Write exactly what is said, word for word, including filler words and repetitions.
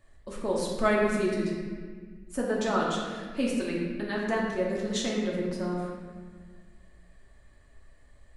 Of course, pray be seated, said the judge, hastily, and evidently a little ashamed of himself.